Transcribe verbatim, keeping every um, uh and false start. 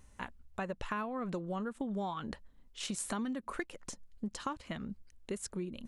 By the power of the wonderful wand, she summoned a cricket and taught him this greeting.